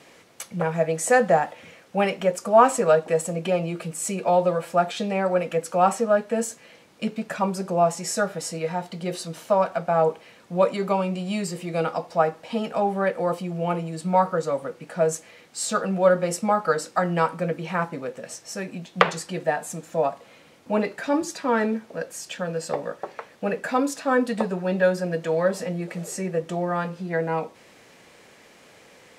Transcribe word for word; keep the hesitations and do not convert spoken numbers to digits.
Now, having said that, when it gets glossy like this, and again, you can see all the reflection there, when it gets glossy like this, it becomes a glossy surface. So you have to give some thought about what you're going to use if you're going to apply paint over it or if you want to use markers over it, because certain water-based markers are not going to be happy with this. So you, you just give that some thought. When it comes time, let's turn this over. When it comes time to do the windows and the doors, and you can see the door on here now,